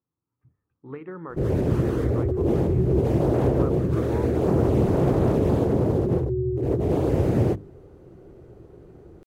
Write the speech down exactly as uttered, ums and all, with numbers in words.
Later Martini rifles were used, but with revolvers.